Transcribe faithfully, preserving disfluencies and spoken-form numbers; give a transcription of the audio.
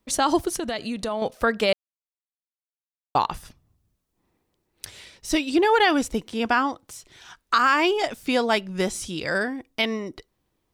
yourself so that you don't forget off. So you know what I was thinking about? I feel like this year, and